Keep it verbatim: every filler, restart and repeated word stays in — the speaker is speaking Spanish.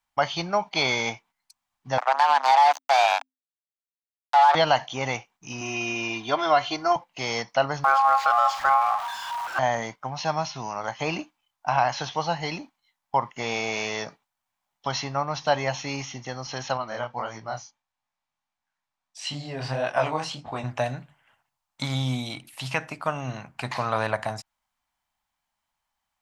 imagino que de alguna manera este todavía la quiere y yo me imagino que tal vez eh, ¿cómo se llama su novia? Hailey, ajá, su esposa Hailey, porque pues si no no estaría así sintiéndose de esa manera por alguien más. Sí, o sea, algo así cuentan. Y fíjate con que con lo de la canción